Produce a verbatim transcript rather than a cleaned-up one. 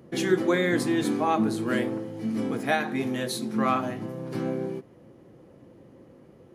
Richard wears his papa's ring with happiness and pride.